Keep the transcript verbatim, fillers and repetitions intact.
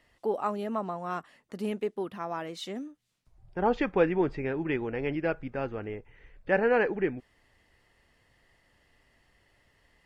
ကိုအောင်ရဲမောင်မောင်ကသတင်းပေးပို့ထားပါတယ်ရှင်။၂၀၀၈ဖွဲ့စည်းပုံအခြေခံဥပဒေကိုနိုင်ငံကြီးသားပြည်သားစွာနဲ့ပြဋ္ဌာန်းထားတဲ့ဥပဒေ